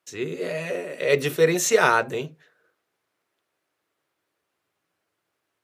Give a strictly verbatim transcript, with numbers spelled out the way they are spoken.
Você é, é diferenciado, hein?